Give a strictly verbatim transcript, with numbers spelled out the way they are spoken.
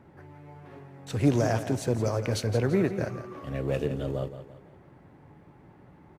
So he laughed and said, well, I guess I better read it then. And I read it in the love.